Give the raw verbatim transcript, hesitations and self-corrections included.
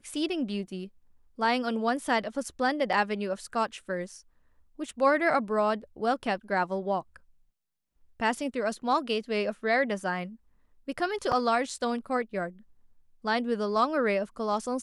exceeding beauty, lying on one side of a splendid avenue of Scotch firs, which border a broad, well-kept gravel walk. Passing through a small gateway of rare design, we come into a large stone courtyard, lined with a long array of colossal